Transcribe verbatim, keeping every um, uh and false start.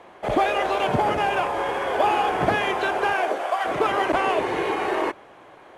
Whalers on a tornado! Oh, Page and Nash are clearing house!